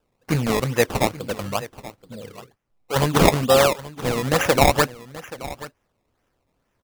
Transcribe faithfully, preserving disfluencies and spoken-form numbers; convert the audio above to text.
dinliyorum rap parçalarından. Onun dışında mesela hep